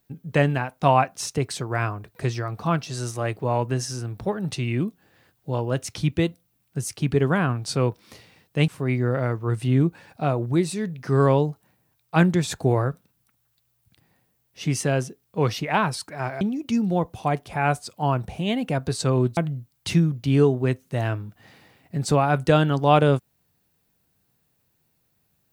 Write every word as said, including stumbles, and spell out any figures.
then that thought sticks around because your unconscious is like, well, this is important to you. Well, let's keep it, let's keep it around. So thank you for your uh, review. Uh, Wizard Girl underscore, she says, or she asks, uh, can you do more podcasts on panic episodes to deal with them? And so I've done a lot of